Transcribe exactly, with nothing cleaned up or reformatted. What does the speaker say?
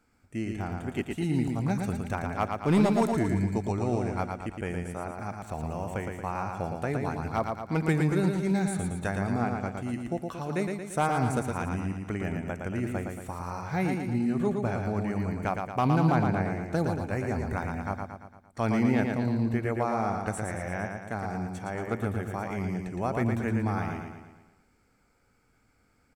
ที่ทางธุรกิจที่มีความน่าสนใจนะครับวันนี้มาพูดถึงโกโกโร่นะครับที่เป็นสตาร์ทอัพสองล้อไฟฟ้าของไต้หวันนะครับมันเป็นเรื่องที่น่าสนใจมากๆครับที่พวกเขาได้สร้างสถานีเปลี่ยนแบตเตอรี่ไฟฟ้าให้มีรูปแบบโมเดลเหมือนกับปั๊มน้ำมันในไต้หวันได้อย่างไรนะครับตอนนี้เนี่ยต้องเรียกได้ว่ากระแสการใช้รถยนต์ไฟฟ้าเองถือว่าเป็นเทรนด์ใหม่